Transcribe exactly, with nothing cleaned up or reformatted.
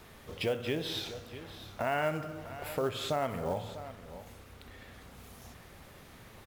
Judges and First Samuel